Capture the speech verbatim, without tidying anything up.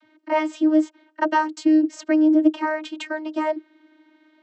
As he was about to spring into the carriage, he turned again.